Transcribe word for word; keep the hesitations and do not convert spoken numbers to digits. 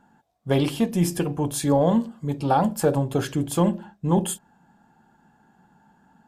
Welche Distribution mit Langzeitunterstützung nutzt